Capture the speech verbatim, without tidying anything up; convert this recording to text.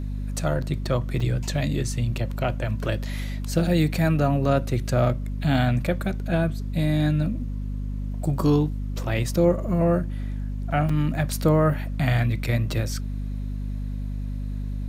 entire TikTok video trend using CapCut template. So you can download TikTok and CapCut apps in Google Play Store or um, App Store, and you can just